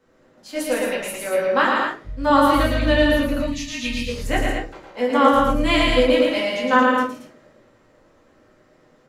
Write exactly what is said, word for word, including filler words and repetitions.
Bir şey söylemek istiyorum ben. Nazlı'yla bugün aramızda bir konuşmuş geçtik bize. E, Nazlı ne benim e, cümlemden